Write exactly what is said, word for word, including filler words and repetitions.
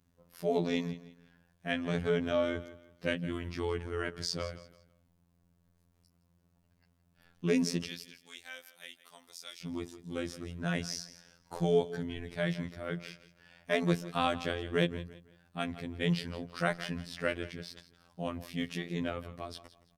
fall in and let her know that you enjoyed her episode. Lynn suggested we have a conversation with Leslie Nace, core communication coach, and with R J Redman, unconventional traction strategist, on future InnovaBuzz.